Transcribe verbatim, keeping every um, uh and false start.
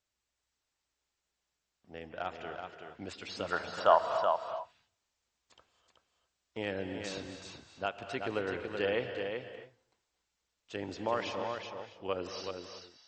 named after, after Mister Sutter himself. And, and that particular, that particular day, day, James Marshall, Marshall was, was